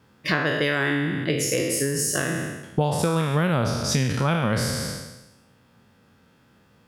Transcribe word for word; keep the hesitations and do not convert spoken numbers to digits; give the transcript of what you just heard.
cover their own expenses. So, while selling Renault seemed glamorous,